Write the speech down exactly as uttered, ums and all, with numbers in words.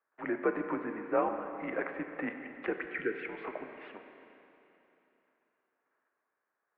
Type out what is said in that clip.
Vous ne voulez pas déposer les armes et accepter une capitulation sans condition.